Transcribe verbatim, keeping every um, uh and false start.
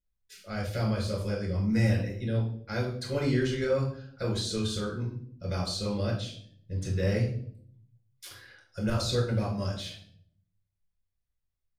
I found myself lately going, man, you know, I twenty years ago, I was so certain about so much, and today I'm not certain about much.